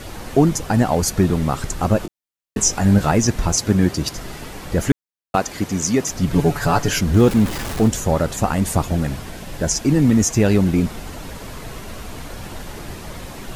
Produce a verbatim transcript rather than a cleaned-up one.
und eine Ausbildung macht, aber jetzt einen Reisepass benötigt. Der Flüchtlingsrat kritisiert die bürokratischen Hürden und fordert Vereinfachungen. Das Innenministerium lehnt